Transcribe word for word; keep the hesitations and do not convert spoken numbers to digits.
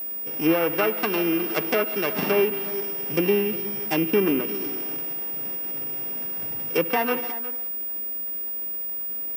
We are welcoming a person of faith, belief, and humanness. A promise